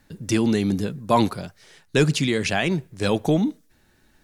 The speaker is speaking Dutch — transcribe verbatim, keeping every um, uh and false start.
deelnemende banken. Leuk dat jullie er zijn. Welkom.